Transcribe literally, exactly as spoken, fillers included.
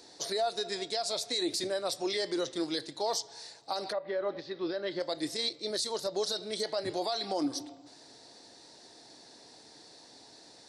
Χρειάζεται τη δικιά σας στήριξη. Είναι ένας πολύ έμπειρος κοινοβουλευτικός. Αν κάποια ερώτησή του δεν έχει απαντηθεί, είμαι σίγουρος θα μπορούσε να την είχε επανυποβάλει μόνος του.